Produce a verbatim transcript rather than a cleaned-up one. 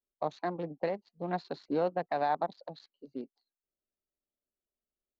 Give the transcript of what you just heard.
O semblin trets d'una sessió de cadàvers exquisits.